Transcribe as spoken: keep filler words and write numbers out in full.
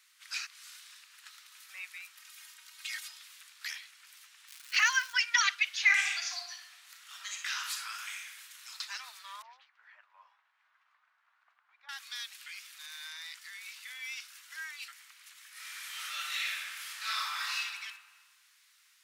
Maybe. Careful, okay? How have we not been careful this whole time? How many cops are out here? No clue. I don't know. Keep your head low. We got men. Hurry, hurry, hurry, hurry.